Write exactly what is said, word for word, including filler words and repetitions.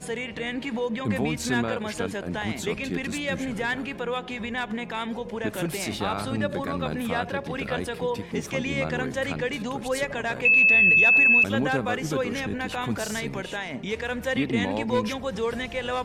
शरीर ट्रेन की बोगियों के बीच में आकर मसल सकता है, लेकिन फिर भी अपनी जान की परवाह किए बिना अपने काम को पूरा करते हैं। आप सुविधापूर्वक अपनी यात्रा पूरी कर सको, इसके लिए कर्मचारी कड़ी धूप हो या कड़ाके की ठंड या फिर मूसलाधार बारिश हो, इन्हें अपना काम करना ही पड़ता है। ये कर्मचारी ट्रेन की बोगियों को जोड़ने के अलावा